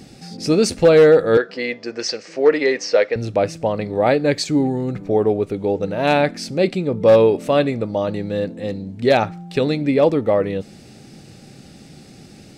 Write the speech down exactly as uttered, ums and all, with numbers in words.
So this player, Urki, did this in forty-eight seconds by spawning right next to a ruined portal with a golden axe, making a boat, finding the monument, and yeah, killing the Elder Guardian.